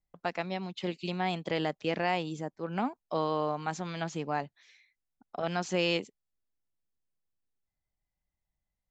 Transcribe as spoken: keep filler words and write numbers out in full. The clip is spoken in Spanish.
Europa cambia mucho el clima entre la Tierra y Saturno, o más o menos igual, o no sé.